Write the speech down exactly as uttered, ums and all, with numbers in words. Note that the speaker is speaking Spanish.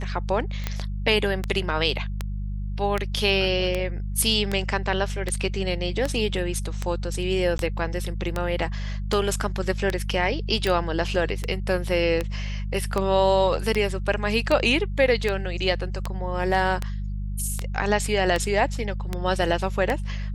a Japón, pero en primavera, porque sí, me encantan las flores que tienen ellos y yo he visto fotos y videos de cuando es en primavera, todos los campos de flores que hay y yo amo las flores, entonces es como, sería súper mágico ir, pero yo no iría tanto como a la, a la ciudad, a la ciudad, sino como más a las afueras